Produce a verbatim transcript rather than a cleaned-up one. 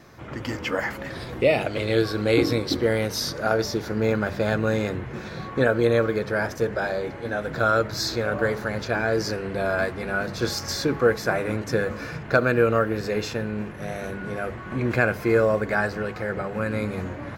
to get drafted? Yeah, I mean, it was an amazing experience, obviously, for me and my family, and, you know, being able to get drafted by, you know, the Cubs, you know, great franchise, and, uh, you know, it's just super exciting to come into an organization and, you know, you can kind of feel all the guys really care about winning, and